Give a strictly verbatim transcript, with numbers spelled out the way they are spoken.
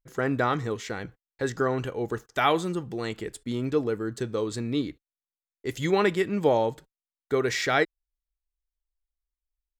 friend Dom Hilsheim, has grown to over thousands of blankets being delivered to those in need. If you want to get involved, go to shy